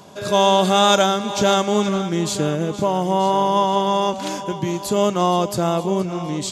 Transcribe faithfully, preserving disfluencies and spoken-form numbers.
خواهرم کمون میشه پاهام، بی تو ناتوون میشه.